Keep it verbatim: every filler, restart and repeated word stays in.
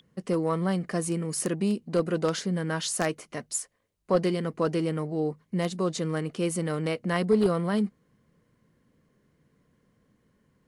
te u online kazinu u Srbiji, dobrodošli na naš sajt Taps. Podeljeno podeljeno u Netbolgen Kazino dot net najbolji online